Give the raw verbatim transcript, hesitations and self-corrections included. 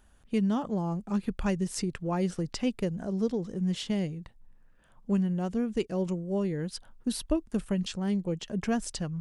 He had not long occupied the seat wisely taken a little in the shade, when another of the elder warriors, who spoke the French language, addressed him.